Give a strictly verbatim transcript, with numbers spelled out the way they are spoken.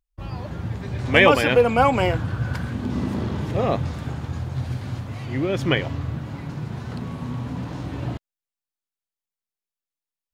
Mailman. Must have been a mailman. Oh. U S mail.